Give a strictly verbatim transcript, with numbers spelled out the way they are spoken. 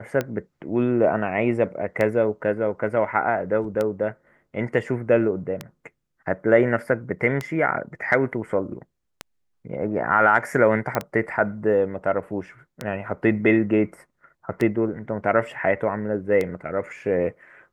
نفسك بتقول انا عايز ابقى كذا وكذا وكذا واحقق ده وده وده، انت شوف ده اللي قدامك، هتلاقي نفسك بتمشي ع- بتحاول توصل له. يعني على عكس لو انت حطيت حد ما تعرفوش، يعني حطيت بيل جيتس، حطيت دول انت ما تعرفش حياته عاملة ازاي، ما تعرفش